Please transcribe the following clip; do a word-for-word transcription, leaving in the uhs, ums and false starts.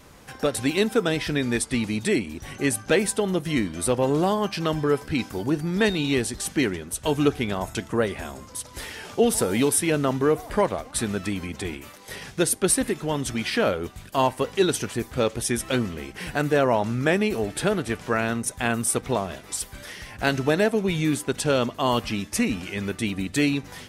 But the information in this D V D is based on the views of a large number of people with many years' experience of looking after greyhounds. Also, you'll see a number of products in the D V D. The specific ones we show are for illustrative purposes only, and there are many alternative brands and suppliers. And whenever we use the term R G T in the D V D,